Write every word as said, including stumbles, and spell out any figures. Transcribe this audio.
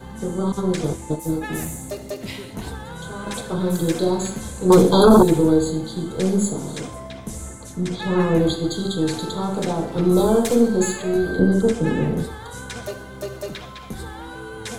Behind your desk, and the angry voice you keep inside. You challenge the teachers to talk about American history in a different way.